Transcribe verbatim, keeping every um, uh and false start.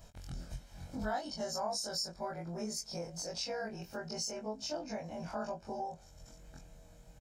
Wright has also supported WizKids, a charity for disabled children in Hartlepool.